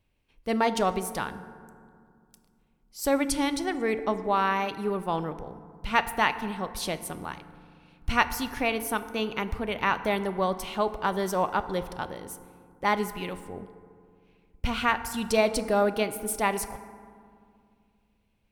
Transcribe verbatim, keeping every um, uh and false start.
then my job is done. So return to the root of why you were vulnerable. Perhaps that can help shed some light. Perhaps you created something and put it out there in the world to help others or uplift others. That is beautiful. Perhaps you dared to go against the status quo.